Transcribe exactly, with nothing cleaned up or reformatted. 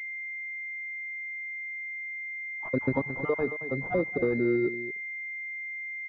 Comme ça, comme ça, les...